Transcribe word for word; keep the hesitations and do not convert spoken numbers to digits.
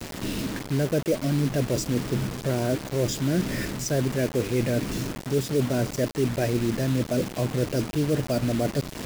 लगतै अनिता बस्नेतको क्रसमा सावित्राको हेडर, दोस्रो बार च्याप्दै बाहिरिँदा नेपाल अग्रता किपर पार्नबाट